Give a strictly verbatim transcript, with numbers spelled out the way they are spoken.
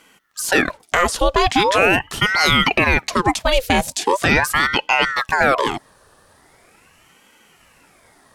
So, Asshole by Ginger premiered on October twenty-fifth, two thousand on Nickelodeon.